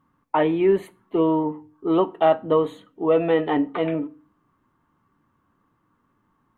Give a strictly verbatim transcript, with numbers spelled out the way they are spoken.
I used to look at those women and envy